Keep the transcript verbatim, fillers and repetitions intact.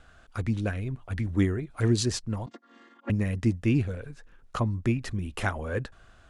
I be lame, I be weary, I resist not. I ne'er did thee hurt. Come beat me, coward.